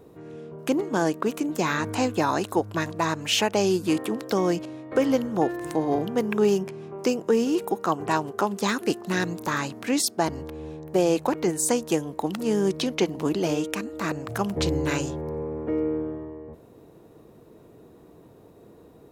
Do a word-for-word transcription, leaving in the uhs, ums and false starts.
Kính mời quý thính giả theo dõi cuộc màn đàm sau đây giữa chúng tôi với Linh mục Vũ Minh Nguyên, tuyên úy của Cộng đồng Công giáo Việt Nam tại Brisbane, về quá trình xây dựng cũng như chương trình buổi lễ khánh thành công trình này.